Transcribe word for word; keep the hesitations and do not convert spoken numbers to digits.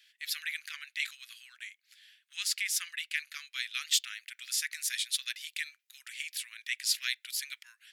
If somebody can come and take over the whole day. Worst case, somebody can come by lunchtime to do the second session so that he can go to Heathrow and take his flight to Singapore